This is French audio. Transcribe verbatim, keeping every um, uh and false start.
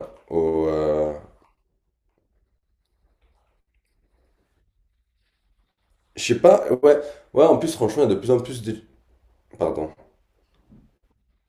au, euh, je sais pas, ouais, ouais, en plus, franchement, il y a de plus en plus de... Pardon.